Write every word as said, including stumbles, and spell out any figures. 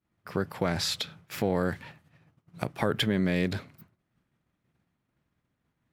request for a part to be made